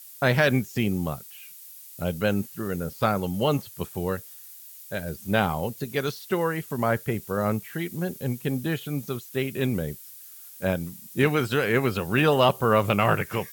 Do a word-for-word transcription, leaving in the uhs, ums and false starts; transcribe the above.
I hadn't seen much. I'd been through an asylum once before, as now, to get a story for my paper on treatment and conditions of state inmates. And it was it was a real upper of an article.